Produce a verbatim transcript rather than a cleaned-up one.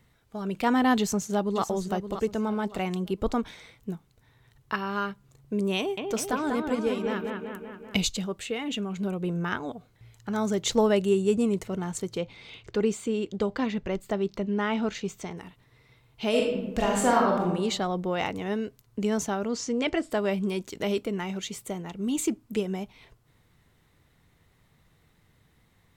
Volá mi kamarát, že som sa zabudla že ozvať, popri tom mám mať tréningy. Potom, no. A mne to stále nepríde iná. Ešte hlbšie, že možno robím málo. A naozaj človek je jediný tvor na svete, ktorý si dokáže predstaviť ten najhorší scenár. Hej, prasa alebo myš, alebo ja neviem, dinosaurus si nepredstavuje hneď hej, ten najhorší scenár. My si vieme